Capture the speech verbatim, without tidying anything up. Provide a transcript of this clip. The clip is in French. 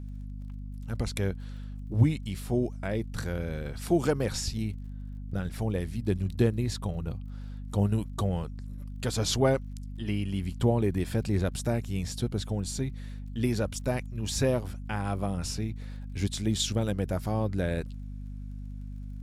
Hein, parce que, oui, il faut être... Euh, faut remercier, dans le fond, la vie de nous donner ce qu'on a. Qu'on nous, qu'on, que ce soit les, les victoires, les défaites, les obstacles et ainsi de suite, parce qu'on le sait, les obstacles nous servent à avancer. J'utilise souvent la métaphore de la...